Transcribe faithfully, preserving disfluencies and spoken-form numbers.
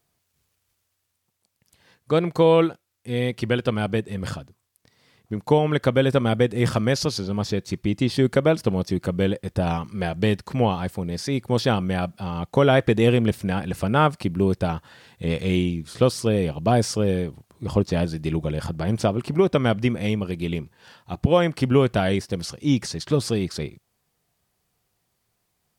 קודם כל, קיבל את המעבד אם אחד. במקום לקבל את המעבד איי חמש עשרה, שזה מה שציפיתי שהוא יקבל, זאת אומרת שהוא יקבל את המעבד כמו האייפון אס אי, כמו שכל האייפד אירים לפניו קיבלו את ה-איי שלוש עשרה, איי ארבע עשרה, יכול להיות שהיה איזה דילוג על אחד באמצע, אבל קיבלו את המעבדים A'ים הרגילים. הפרואים קיבלו את ה-איי שתים עשרה אקס, איי שלוש עשרה אקס,